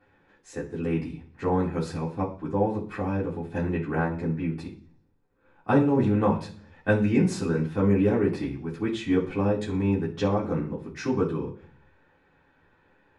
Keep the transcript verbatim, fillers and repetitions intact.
said the lady, drawing herself up with all the pride of offended rank and beauty. "I know you not, and the insolent familiarity with which you apply to me the jargon of a troubadour